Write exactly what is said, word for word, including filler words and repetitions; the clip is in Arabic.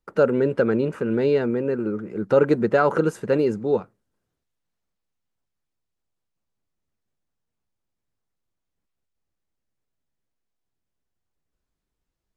اكتر من ثمانين في المية من ال- التارجت بتاعه خلص في تاني اسبوع.